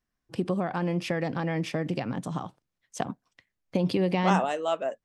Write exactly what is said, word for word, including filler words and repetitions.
people who are uninsured and underinsured to get mental health. So thank you again. Wow, I love it.